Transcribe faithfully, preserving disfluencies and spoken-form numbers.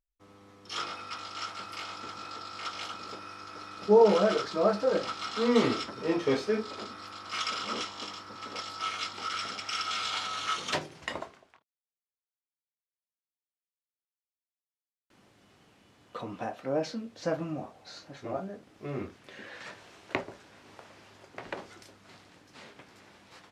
Whoa, that looks nice, doesn't it? Hmm, interesting. Compact fluorescent, seven watts. That's right, isn't it? Mm.